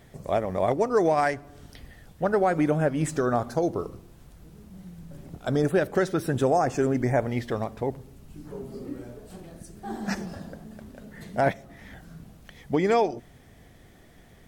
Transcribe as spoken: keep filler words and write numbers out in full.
I don't know. I wonder why. Wonder why we don't have Easter in October. I mean, if we have Christmas in July, shouldn't we be having Easter in October? I, well, you know,